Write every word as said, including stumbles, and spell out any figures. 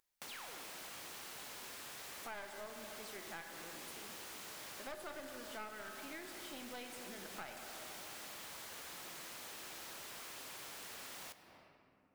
Fires well in increase your attack efficiency. The best weapons for this job are repeaters, chain blades, and then the pike.